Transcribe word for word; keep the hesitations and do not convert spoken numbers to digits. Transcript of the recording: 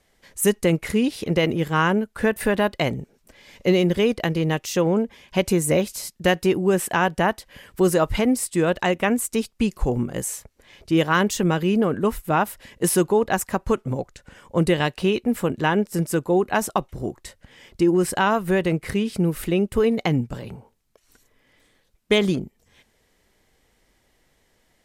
Sit den Krieg in den Iran kürt für dat en. In en Red an die Nation hätte gesagt, dat die U S A dat, wo sie ob hen stört, all ganz dicht biekommen is. Die iranische Marine und Luftwaffe ist so gut als kaputt mogt und die Raketen von Land sind so gut als obbrugt. Die U S A würde den Krieg nu flink zu in en bringen. Berlin.